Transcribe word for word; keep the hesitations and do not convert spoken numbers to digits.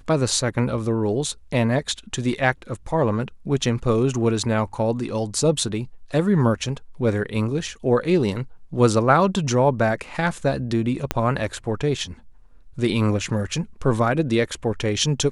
by the second of the rules annexed to the Act of Parliament which imposed what is now called the Old Subsidy, every merchant, whether English or alien, was allowed to draw back half that duty upon exportation. The English merchant, provided the exportation took